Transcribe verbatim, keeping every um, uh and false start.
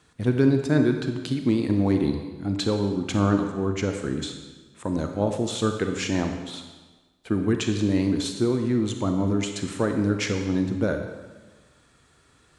It had been intended to keep me in waiting until the return of Lord Jeffreys from that awful circuit of shambles, through which his name is still used by mothers to frighten their children into bed.